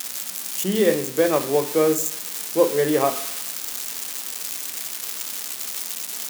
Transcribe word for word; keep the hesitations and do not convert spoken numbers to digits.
He and his band of workers worked really hard.